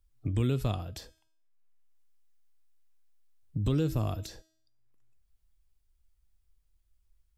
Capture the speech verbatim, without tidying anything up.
Boulevard, Boulevard.